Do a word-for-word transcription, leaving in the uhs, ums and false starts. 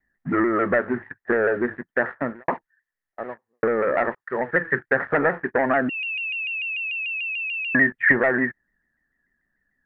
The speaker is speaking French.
de, bah, de, cette, de cette personne-là. Alors, euh, alors qu'en fait, cette personne-là, c'est ton ami. Et tu vas lui